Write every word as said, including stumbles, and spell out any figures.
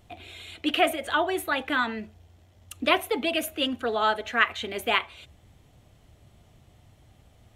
because it's always like, um, that's the biggest thing for law of attraction, is that